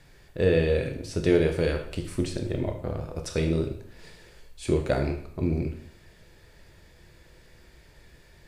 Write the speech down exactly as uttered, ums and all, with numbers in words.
Øh, så det var derfor, jeg gik fuldstændig amok og, og trænede syv gange om ugen.